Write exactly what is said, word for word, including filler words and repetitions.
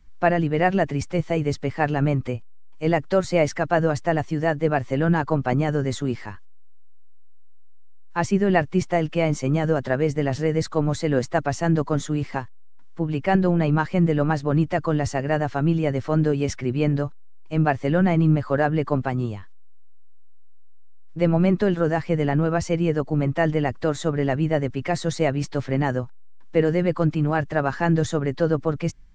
para liberar la tristeza y despejar la mente, el actor se ha escapado hasta la ciudad de Barcelona acompañado de su hija. Ha sido el artista el que ha enseñado a través de las redes cómo se lo está pasando con su hija, publicando una imagen de lo más bonita con la Sagrada Familia de fondo y escribiendo, en Barcelona en inmejorable compañía. De momento el rodaje de la nueva serie documental del actor sobre la vida de Picasso se ha visto frenado, pero debe continuar trabajando sobre todo porque